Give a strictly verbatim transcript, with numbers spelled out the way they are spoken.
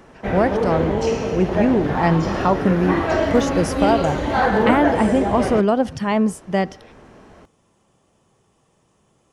worked on with you, and how can we push this further? And I think also a lot of times that